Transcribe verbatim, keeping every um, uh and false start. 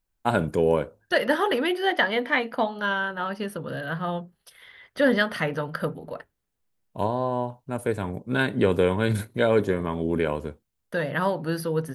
它很多哎。对，然后里面就在讲一些太空啊，然后一些什么的，然后就很像台中科博馆。哦，那非常，那有的人会应该会觉得蛮无聊的。对，然后我不是说我只